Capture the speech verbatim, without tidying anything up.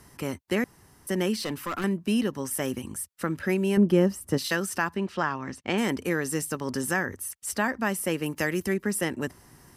There's a destination for unbeatable savings, from premium gifts to show-stopping flowers and irresistible desserts. Start by saving thirty-three percent with